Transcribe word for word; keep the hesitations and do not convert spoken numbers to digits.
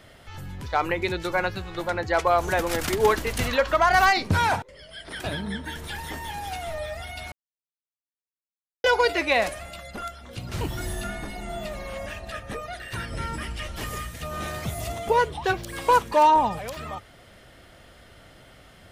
সামনে কিন্তু দোকান আছে, তো দোকানে যাবো আমরা এবং ওটিসি রিলোড করব। আরে ভাই কই থেকে What the fuck off?